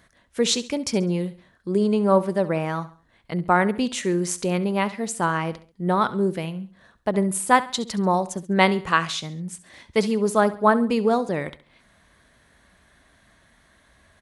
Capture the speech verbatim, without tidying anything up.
For she continued, leaning over the rail, and Barnaby True standing at her side, not moving, but in such a tumult of many passions that he was like one bewildered,